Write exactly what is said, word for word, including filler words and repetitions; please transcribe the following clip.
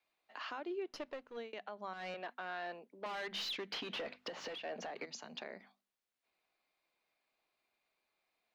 How do you typically align on large strategic decisions at your center?